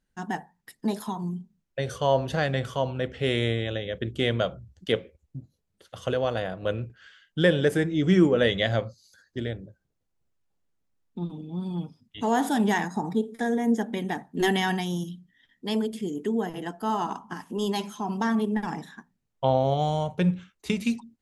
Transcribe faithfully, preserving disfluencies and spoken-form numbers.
คะแบบในคอมในคอมใช่ในคอมในเพย์อะไรอย่างเงี้ยเป็นเกมแบบเก็บเขาเรียกว่าอะไรอ่ะเหมือนเล่น Resident Evil อะไรอย่างเงี้ยครับที่เล่นอืมเพราะว่าส่วนใหญ่ของที่เตอร์เล่นจะเป็นแบบแนวแนวในในมือถือด้วยแล้วก็อาจมีในคอมบ้างนิดหน่อยค่ะอ๋อเป็นที่ที่